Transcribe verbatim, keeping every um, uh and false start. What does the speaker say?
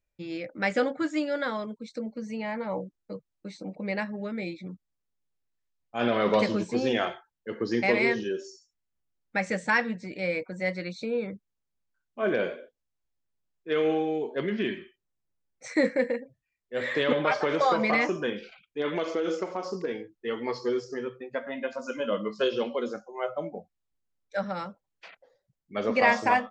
E- mas eu não cozinho, não. Eu não costumo cozinhar, não. Eu costumo comer na rua mesmo. Ah, não, eu Você gosto de cozinha? cozinhar. Eu cozinho É, todos os né? dias. Mas você sabe de- é, cozinhar direitinho? Olha, eu, eu me vivo. Eu tenho Não algumas passa coisas que eu fome, né? faço bem. Tem algumas coisas que eu faço bem. Tem algumas coisas que eu ainda tenho que aprender a fazer melhor. Meu feijão, por exemplo, não é tão bom. Aham. Mas eu faço Engraçado, uma.